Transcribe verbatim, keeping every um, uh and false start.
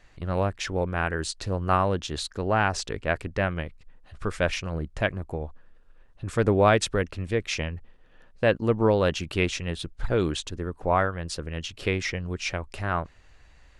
intellectual matters till knowledge is scholastic, academic, and professionally technical, and for the widespread conviction that liberal education is opposed to the requirements of an education which shall count